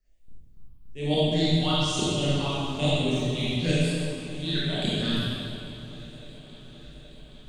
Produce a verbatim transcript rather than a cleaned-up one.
They won't read one similar off the bubble with you because you need a record now.